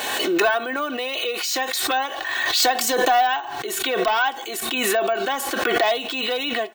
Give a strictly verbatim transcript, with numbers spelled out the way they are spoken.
ग्रामीणों ने एक शख्स पर शक जताया। इसके बाद इसकी जबरदस्त पिटाई की गई।